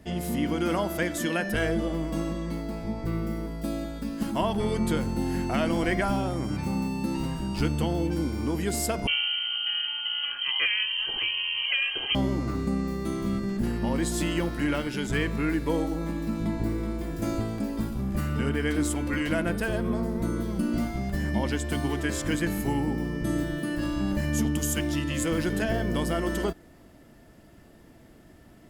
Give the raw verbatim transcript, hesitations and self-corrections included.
Ils firent de l'enfer sur la terre. En route, allons les gars, jetons nos vieux sabots. En les sillons plus larges et plus beaux, ne déversons plus l'anathème en gestes grotesques et faux sur tous ceux qui disent je t'aime dans un autre